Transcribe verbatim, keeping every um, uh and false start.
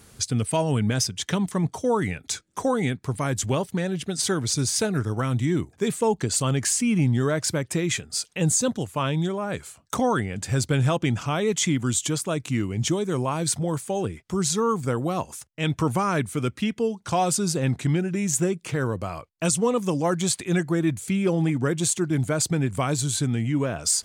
And the following message come from Corient. Corient provides wealth management services centered around you. They focus on exceeding your expectations and simplifying your life. Corient has been helping high achievers just like you enjoy their lives more fully, preserve their wealth, and provide for the people, causes, and communities they care about. As one of the largest integrated fee-only registered investment advisors in the U S,